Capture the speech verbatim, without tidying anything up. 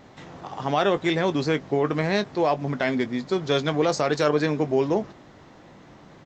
हमारे वकील हैं वो दूसरे कोर्ट में हैं, तो आप हमें टाइम दे दीजिए। तो जज ने बोला साढ़े चार बजे उनको बोल दो